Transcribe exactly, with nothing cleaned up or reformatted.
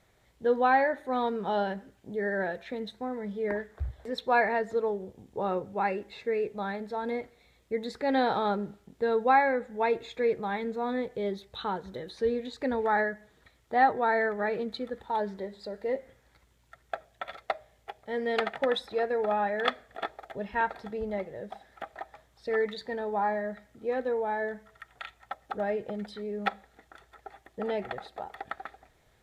The wire from uh, your uh, transformer here, this wire has little uh, white straight lines on it. You're just gonna, um, the wire of white straight lines on it is positive. So you're just gonna wire that wire right into the positive circuit. And then of course the other wire would have to be negative. So you're just gonna wire the other wire right into the negative spot.